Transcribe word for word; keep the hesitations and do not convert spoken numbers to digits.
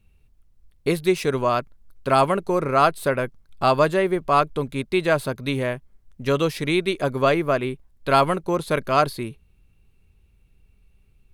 ਇਸ ਦੀ ਸ਼ੁਰੂਆਤ ਤਰਾਵਣਕੋਰ ਰਾਜ ਸੜਕ ਆਵਾਜਾਈ ਵਿਭਾਗ ਤੋਂ ਕੀਤੀ ਜਾ ਸਕਦੀ ਹੈ, ਜਦੋਂ ਸ਼੍ਰੀ ਦੀ ਅਗਵਾਈ ਵਾਲੀ ਤਰਾਵਣਕੋਰ ਸਰਕਾਰ ਸੀ।